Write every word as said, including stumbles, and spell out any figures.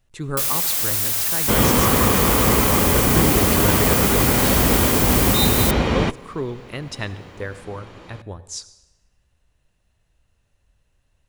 to her offspring as tigresses, both cruel and tender, therefore, at once.